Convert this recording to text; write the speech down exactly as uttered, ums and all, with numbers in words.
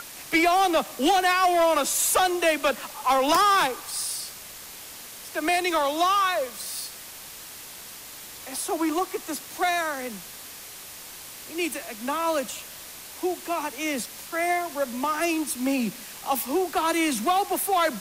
beyond the one hour on a Sunday, but our lives. It's demanding our lives. And so we look at this prayer and we need to acknowledge who God is. Prayer reminds me of who God is. Well before I